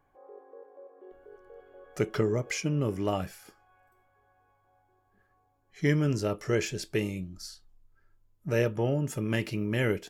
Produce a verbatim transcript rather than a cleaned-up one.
The corruption of life. Humans are precious beings. They are born for making merit